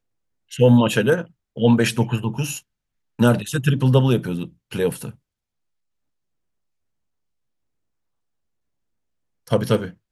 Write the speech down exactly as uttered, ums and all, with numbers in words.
Son maç hele on beş dokuz dokuz neredeyse triple double yapıyordu playoff'ta. Tabii tabii.